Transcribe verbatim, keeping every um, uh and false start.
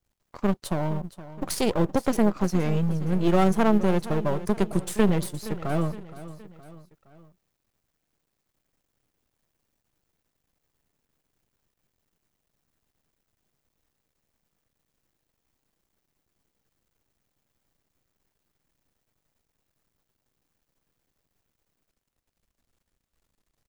그렇죠. 혹시 어떻게 생각하세요, A님은? 이러한 사람들을 저희가 어떻게 구출해낼 수 있을까요?